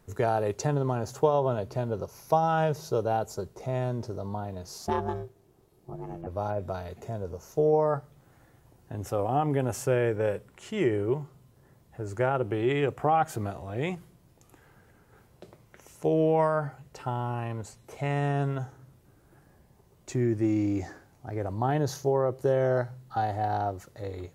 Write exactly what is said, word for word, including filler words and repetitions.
We've got a ten to the minus twelve and a ten to the five, so that's a ten to the minus seven. We're going to divide by a ten to the four. And so I'm going to say that Q has got to be approximately four times ten to the, I get a minus four up there, I have a